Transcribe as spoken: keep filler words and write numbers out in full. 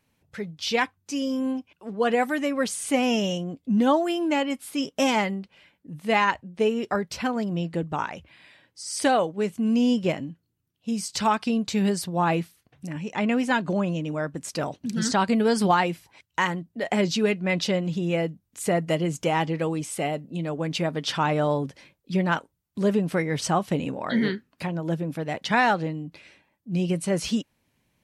projecting whatever they were saying, knowing that it's the end, that they are telling me goodbye. So with Negan, he's talking to his wife. Now, he, I know he's not going anywhere, but still, mm-hmm. he's talking to his wife. And as you had mentioned, he had said that his dad had always said, you know, once you have a child, you're not living for yourself anymore. Mm-hmm. You're kind of living for that child. And Negan says he